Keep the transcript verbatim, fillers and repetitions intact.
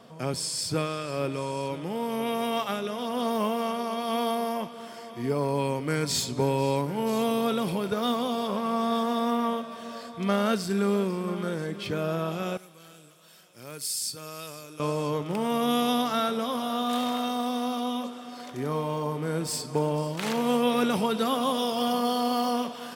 السلام على یا مصباح الهدى مظلوم کربلا السلام على یا مصباح الهدى